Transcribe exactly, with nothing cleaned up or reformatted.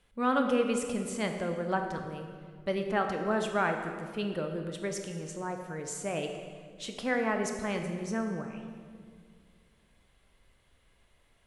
Ronald gave his consent, though reluctantly, but he felt it was right that the Fingo, who was risking his life for his sake, should carry out his plans in his own way.